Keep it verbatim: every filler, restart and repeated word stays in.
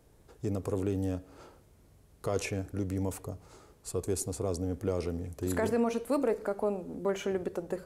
И направление Качи, Любимовка, соответственно, с разными пляжами. Это каждый или... может выбрать, как он больше любит отдыхать.